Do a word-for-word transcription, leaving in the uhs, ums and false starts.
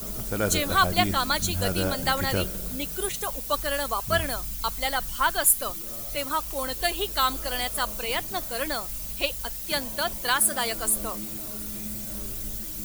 जेव्हा आपल्या कामाची गती मंदावणारी निकृष्ट उपकरणं वापरणं आपल्याला भाग असतं तेव्हा कोणतंही काम करण्याचा प्रयत्न करणं हे अत्यंत त्रासदायक असतं.